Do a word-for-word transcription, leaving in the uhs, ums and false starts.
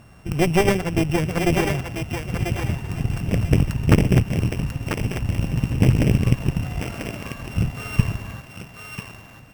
Video yan, naka-video, naka-video yan.